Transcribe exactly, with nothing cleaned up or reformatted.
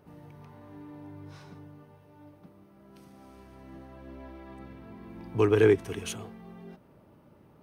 Volveré victorioso.